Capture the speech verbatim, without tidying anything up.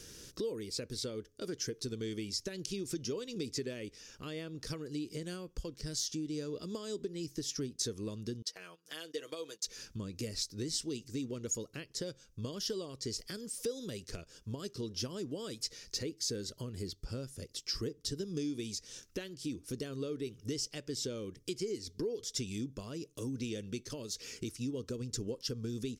Glorious episode of A Trip to the Movies. Thank you for joining me today. I am currently in our podcast studio a mile beneath the streets of London town, and in a moment, my guest this week, the wonderful actor, martial artist and filmmaker Michael Jai White, takes us on his perfect trip to the movies. Thank you for downloading this episode. It is brought to you by Odeon, because if you are going to watch a movie,